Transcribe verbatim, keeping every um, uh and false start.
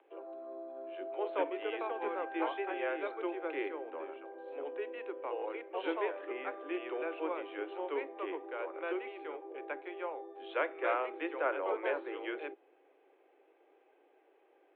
Je consomme des idées géniales stockées dans la nation. Mon débit de parole, je maîtrise les dons prodigieux stockés dans la diction est accueillante. J'incarne des talents merveilleux.